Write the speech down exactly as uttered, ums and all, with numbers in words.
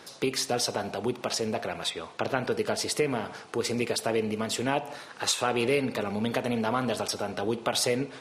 pics del setanta-vuit per cent de cremació. Per tant, tot i que el sistema poguéssim dir que està ben dimensionat, es fa evident que en el moment que tenim demandes del setanta-vuit per cent